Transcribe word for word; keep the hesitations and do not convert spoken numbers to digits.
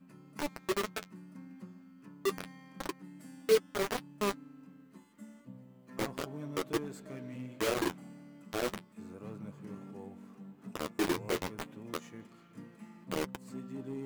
Охвинутая скамейка из разных верхов, лапы тучек сидели